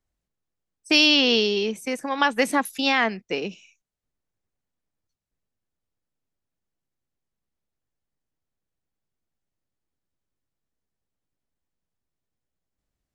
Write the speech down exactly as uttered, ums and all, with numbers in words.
Sí, sí, es como más desafiante.